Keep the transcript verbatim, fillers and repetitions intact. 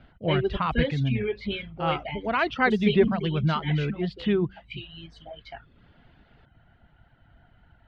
or a topic in the news. Uh, what I try to do differently with Not in the Mood is to